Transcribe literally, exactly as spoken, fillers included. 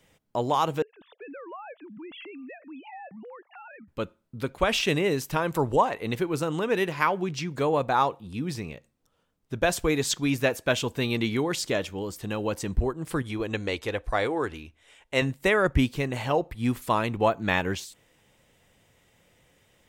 A lot of it. Spend our lives wishing that we had more time. But the question is, time for what? And if it was unlimited, how would you go about using it? The best way to squeeze that special thing into your schedule is to know what's important for you and to make it a priority. And therapy can help you find what matters.